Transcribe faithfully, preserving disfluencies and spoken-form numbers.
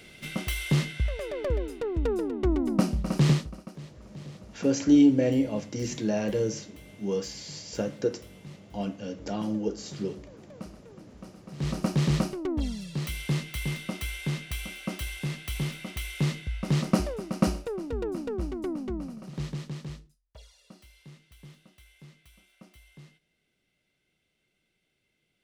Firstly, many of these ladders were sited on a downward slope.